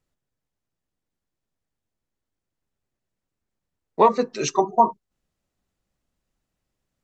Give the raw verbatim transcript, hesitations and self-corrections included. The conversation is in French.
Ouais, en fait, je comprends.